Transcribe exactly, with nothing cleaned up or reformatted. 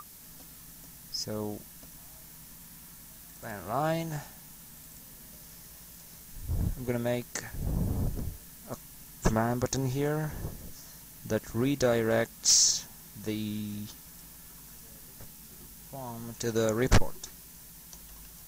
So line line. I'm gonna make a command button here that redirects the form to the report.